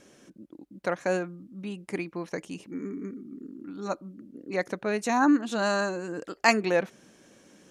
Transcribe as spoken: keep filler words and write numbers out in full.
trochę big creepów, takich, jak to powiedziałam, że angler.